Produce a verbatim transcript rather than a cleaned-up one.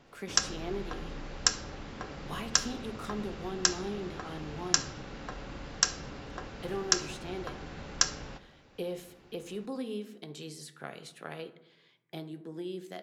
Christianity. Why can't you come to one mind on one? I don't understand it. If if you believe in Jesus Christ, right, and you believe that